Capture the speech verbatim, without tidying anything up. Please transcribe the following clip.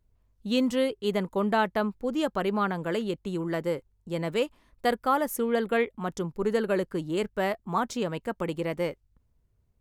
இன்று இதன் கொண்டாட்டம் புதிய பரிமாணங்களை எட்டியுள்ளது, எனவே தற்கால சூழல்கள் மற்றும் புரிதல்களுக்கு ஏற்ப மாற்றியமைக்கப்படுகிறது.